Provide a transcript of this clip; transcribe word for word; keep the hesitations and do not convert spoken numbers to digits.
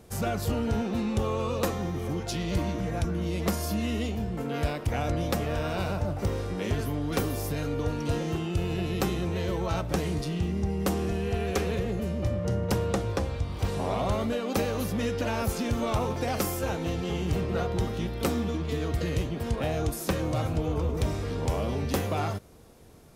Faz um novo dia me ensine a caminhar. Mesmo eu sendo um menino, eu aprendi. Oh meu Deus, me traz de volta essa menina, porque tudo que eu tenho é o seu amor. Onde partiu